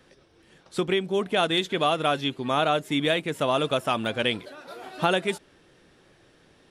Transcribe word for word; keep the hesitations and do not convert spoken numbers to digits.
Supreme court के आदेश के बाद राजीव कुमार आज सीबीआई के सवालों का सामना करेंगे। हालांकि